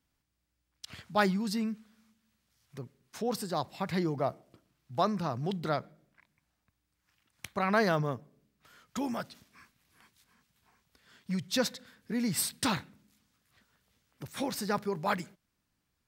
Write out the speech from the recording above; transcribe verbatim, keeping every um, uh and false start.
By using the forces of Hatha Yoga, Bandha, Mudra, Pranayama, too much, you just really stir the forces of your body.